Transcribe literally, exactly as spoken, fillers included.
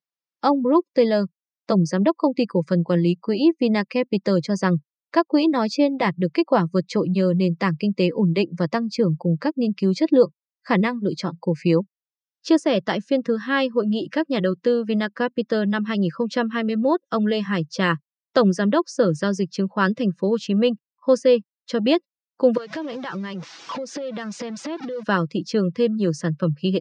Ông Brooke Taylor, Tổng Giám đốc Công ty Cổ phần Quản lý Quỹ Vinacapital cho rằng, các quỹ nói trên đạt được kết quả vượt trội nhờ nền tảng kinh tế ổn định và tăng trưởng cùng các nghiên cứu chất lượng, khả năng lựa chọn cổ phiếu. Chia sẻ tại phiên thứ hai Hội nghị các nhà đầu tư Vinacapital năm hai nghìn không trăm hai mươi mốt, ông Lê Hải Trà, Tổng Giám đốc Sở Giao dịch Chứng khoán Thành phố Hồ Chí Minh, H O S E, cho biết, cùng với các lãnh đạo ngành, H O S E đang xem xét đưa vào thị trường thêm nhiều sản phẩm khí hệ